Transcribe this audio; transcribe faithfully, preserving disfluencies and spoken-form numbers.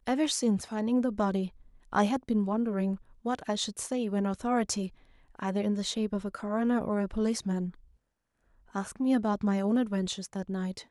Ever since finding the body, I had been wondering what I should say when authority, either in the shape of a coroner or a policeman, asked me about my own adventures that night.